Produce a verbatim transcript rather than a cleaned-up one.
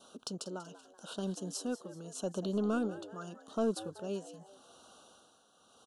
leapt into life. The flames encircled me so that in a moment my clothes were blazing.